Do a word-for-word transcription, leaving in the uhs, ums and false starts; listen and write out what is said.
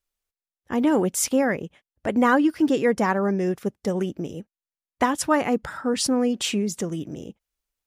I know, it's scary, but now you can get your data removed with Delete Me. That's why I personally choose Delete Me.